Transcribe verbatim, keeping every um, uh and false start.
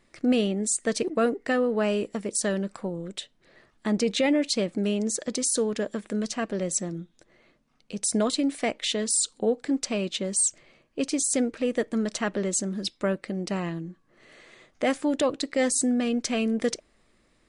means that it won't go away of its own accord, and degenerative means a disorder of the metabolism. It's not infectious or contagious, it is simply that the metabolism has broken down. Therefore, Doctor Gerson maintained that